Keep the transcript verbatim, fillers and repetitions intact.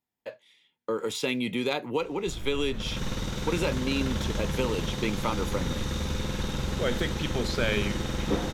or, or saying you do that. What what is Village? What does that mean to, at Village being founder friendly? Well, I think people say